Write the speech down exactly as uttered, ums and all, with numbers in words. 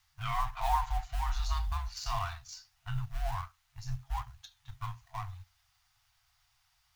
There are powerful forces on both sides, and the war is important to both parties.